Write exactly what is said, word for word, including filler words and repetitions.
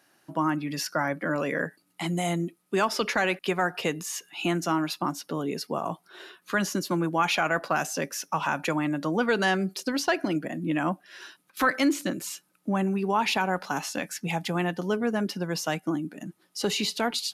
bond you described earlier. And then we also try to give our kids hands-on responsibility as well. For instance, when we wash out our plastics, I'll have Joanna deliver them to the recycling bin, you know. For instance, when we wash out our plastics, we have Joanna deliver them to the recycling bin. So she starts